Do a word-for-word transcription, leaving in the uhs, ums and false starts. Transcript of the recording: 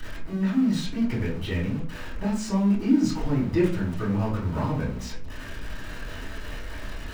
Now you speak of it, Jenny, that song is quite different from Welcome Robin's.